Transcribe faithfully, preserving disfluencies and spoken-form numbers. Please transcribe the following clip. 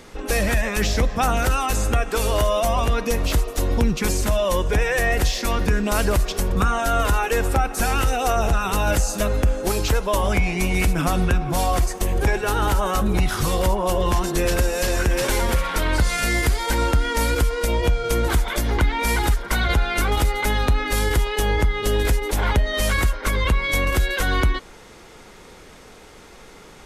بهش و پس ندادش اون که ثابت شد نداشت معرفت اصلا اون که با این همه بات دلم میخواده